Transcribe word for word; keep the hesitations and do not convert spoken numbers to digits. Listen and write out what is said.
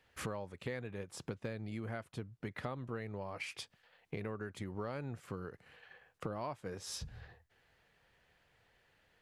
for all the candidates, but then you have to become brainwashed in order to run for for office.